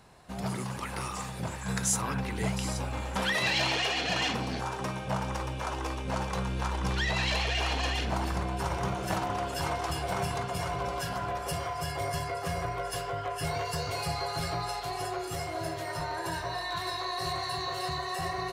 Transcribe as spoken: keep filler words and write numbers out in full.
किसान के लिए